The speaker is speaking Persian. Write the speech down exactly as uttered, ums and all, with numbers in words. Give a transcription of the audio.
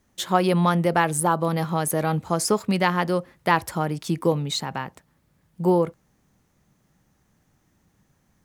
های مانده بر زبان حاضران پاسخ می دهد و در تاریکی گم می شود. گرگ